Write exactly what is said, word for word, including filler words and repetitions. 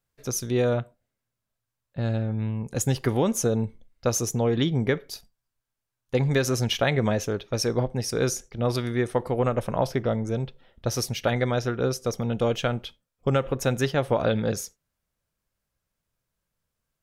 dass wir ähm, es nicht gewohnt sind, dass es neue Ligen gibt, denken wir, es ist in Stein gemeißelt, was ja überhaupt nicht so ist. Genauso wie wir vor Corona davon ausgegangen sind, dass es in Stein gemeißelt ist, dass man in Deutschland hundert Prozent sicher vor allem ist.